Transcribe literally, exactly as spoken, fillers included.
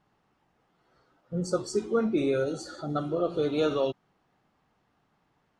In subsequent years, a number of areas also